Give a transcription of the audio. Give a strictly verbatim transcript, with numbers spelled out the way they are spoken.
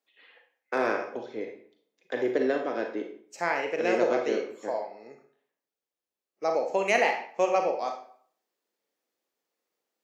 อาโอเคอันนี้เป็นเรื่องปกติใช่เป็นเรื่องปกติของระบบพวกนี้แหละพวกระบบ